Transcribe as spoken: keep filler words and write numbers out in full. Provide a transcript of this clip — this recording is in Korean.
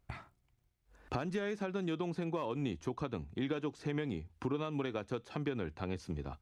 반지하에 살던 여동생과 언니, 조카 등 일가족 세 명이 불어난 물에 갇혀 참변을 당했습니다.